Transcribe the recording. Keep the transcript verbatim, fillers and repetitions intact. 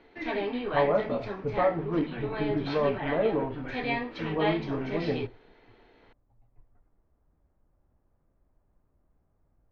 However, the Baton Rouge included large mail orders as well as young women.